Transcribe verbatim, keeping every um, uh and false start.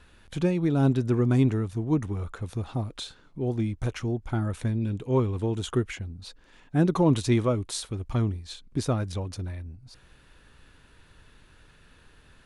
Today we landed the remainder of the woodwork of the hut, all the petrol, paraffin and oil of all descriptions, and a quantity of oats for the ponies, besides odds and ends.